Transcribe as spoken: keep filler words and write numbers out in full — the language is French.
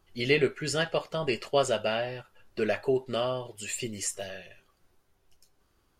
Il est le plus important des trois abers de la côte nord du Finistère.